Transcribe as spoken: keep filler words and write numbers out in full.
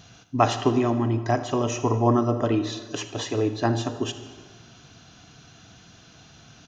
Va estudiar humanitats a la Sorbona de París, especialitzant-se posteriorment en filosofia.